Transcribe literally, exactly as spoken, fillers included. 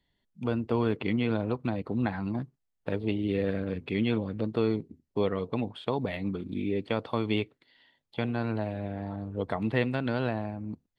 Bên tôi kiểu như là lúc này cũng nặng á, tại vì ờ, kiểu như là bên tôi vừa rồi có một số bạn bị cho thôi việc, cho nên là rồi cộng thêm đó nữa là